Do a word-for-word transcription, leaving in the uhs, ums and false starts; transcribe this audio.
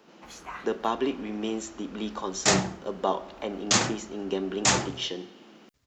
The public remains deeply concerned about an increase in gambling addiction.